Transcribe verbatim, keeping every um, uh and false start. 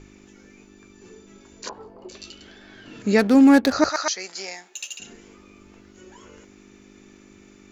Я думаю, это хорошая идея.